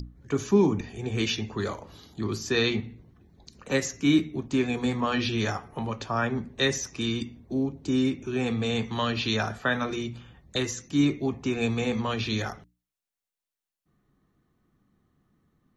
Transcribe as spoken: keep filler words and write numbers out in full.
The food in Haitian Creole. You will say, est-ce que ou te reme manger? One more time. Est-ce que ou te reme manger? Finally, est-ce que ou te reme manger?